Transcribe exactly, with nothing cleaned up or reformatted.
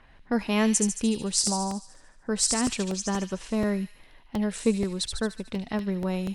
Her hands and feet were small, her stature was that of a fairy, and her figure was perfect in every way.